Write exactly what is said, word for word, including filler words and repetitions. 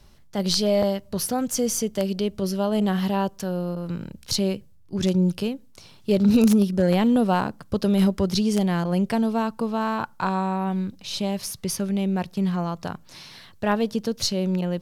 Takže poslanci si tehdy pozvali nahrát uh, tři úředníky. Jedním z nich byl Jan Novák, potom jeho podřízená Lenka Nováková a šéf spisovny Martin Halata. Právě tito tři měli